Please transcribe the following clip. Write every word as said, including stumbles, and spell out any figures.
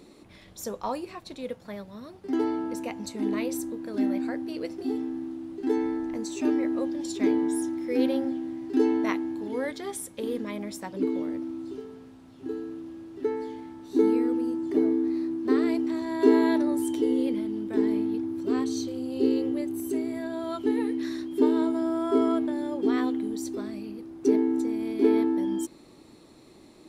So all you have to do to play along is get into a nice ukulele heartbeat with me and strum your open strings, creating that gorgeous A minor seven chord. Here we go. My paddles keen and bright, flashing with silver, follow the wild goose flight, dip, dip, and